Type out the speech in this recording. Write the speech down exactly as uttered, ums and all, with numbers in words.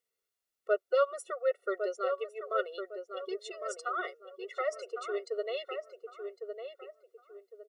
But though Mister Whitford does not give you money, he gives you his time. He tries to get you into the Navy.